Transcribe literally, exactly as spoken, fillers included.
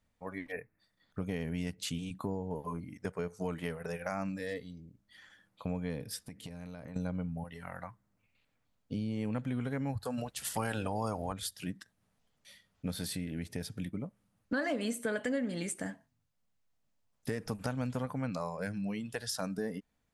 porque creo que vi de chico y después volví a ver de grande y como que se te queda en la, en la memoria, ¿verdad? Y una película que me gustó mucho fue El Lobo de Wall Street. No sé si viste esa película. No la he visto, la tengo en mi lista. Te totalmente recomendado. Es muy interesante